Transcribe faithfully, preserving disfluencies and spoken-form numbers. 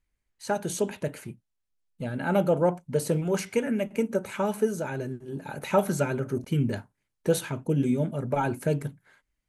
ساعة الصبح تكفي. يعني انا جربت، بس المشكلة انك انت تحافظ على ال... تحافظ على الروتين ده. تصحى كل يوم أربعة الفجر،